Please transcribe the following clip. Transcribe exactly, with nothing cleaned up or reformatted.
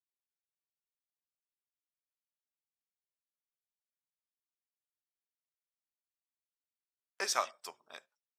Esatto, eh.